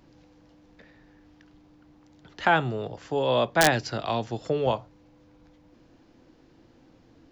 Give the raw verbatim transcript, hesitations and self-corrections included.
探母 for a bite of horror